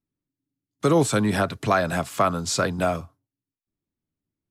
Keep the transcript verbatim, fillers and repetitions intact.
but also knew how to play and have fun and say no.